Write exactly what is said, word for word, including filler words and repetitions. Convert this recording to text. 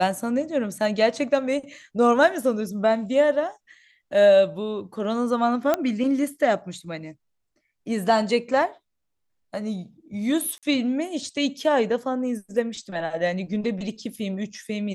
Ben sana ne diyorum? Sen gerçekten beni normal mi sanıyorsun? Ben bir ara e, bu korona zamanı falan bildiğin liste yapmıştım hani. İzlenecekler. Hani yüz filmi işte iki ayda falan izlemiştim herhalde. Yani günde bir iki film, üç film